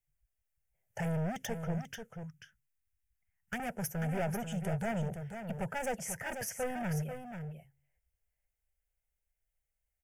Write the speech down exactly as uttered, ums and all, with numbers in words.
Tajemniczy klucz. Ania postanowiła wrócić do domu i pokazać skarb swojej mamie.